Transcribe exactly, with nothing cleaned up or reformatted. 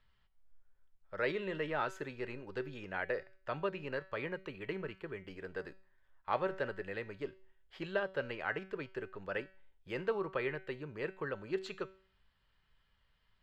ரயில் நிலைய ஆசிரியரின் உதவியை நாட தம்பதியினர் பயணத்தை இடைமறிக்க வேண்டியிருந்தது. அவர் தனது நிலைமையில் ஹில்லா தன்னை அடைத்து வைத்திருக்கும் வரை எந்த ஒரு பயணத்தையும் மேற்கொள்ள முயற்சிக்க